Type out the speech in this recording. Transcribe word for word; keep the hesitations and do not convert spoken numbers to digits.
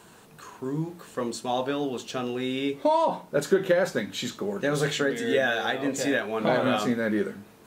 Krook from Smallville was Chun-Li. Oh, that's good casting. She's gorgeous. That was like straight to, yeah, I didn't okay. see that one. I haven't um, seen that either.